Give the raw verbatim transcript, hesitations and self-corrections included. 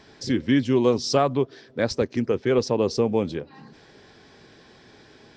Esse vídeo lançado nesta quinta-feira. Saudação, bom dia.